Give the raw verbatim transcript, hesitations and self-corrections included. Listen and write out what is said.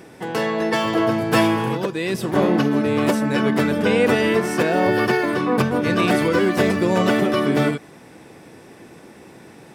Oh, this road is never gonna pave itself, and these words ain't gonna put food